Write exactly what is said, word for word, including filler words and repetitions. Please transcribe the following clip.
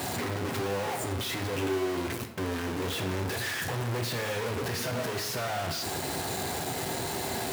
non può ucciderli eh, velocemente, quando invece la testa a testa